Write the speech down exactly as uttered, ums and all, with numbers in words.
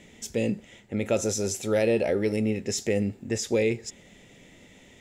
spin, and because this is threaded, I really need it to spin this way.